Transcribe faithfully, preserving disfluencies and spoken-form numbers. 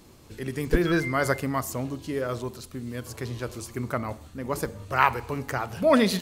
Ele tem três vezes mais a queimação do que as outras pimentas que a gente já trouxe aqui no canal. O negócio é brabo, é pancada. Bom, gente,